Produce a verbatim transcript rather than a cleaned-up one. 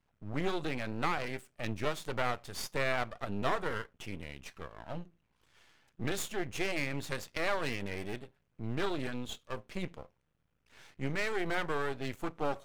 wielding a knife and just about to stab another teenage girl, Mister James has alienated millions of people. You may remember the football